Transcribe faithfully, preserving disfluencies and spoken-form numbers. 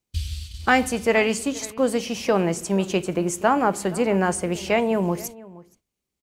Антитеррористическую защищенность мечети Дагестана обсудили на совещании в Муфти.